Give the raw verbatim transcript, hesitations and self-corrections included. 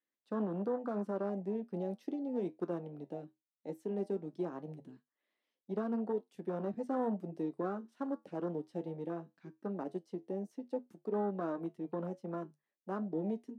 전 운동 강사라 늘 그냥 추리닝을 입고 다닙니다. 애슬레저 룩이 아닙니다. 일하는 곳 주변의 회사원분들과 사뭇 다른 옷차림이라 가끔 마주칠 땐 슬쩍 부끄러운 마음이 들곤 하지만 난 몸이 튼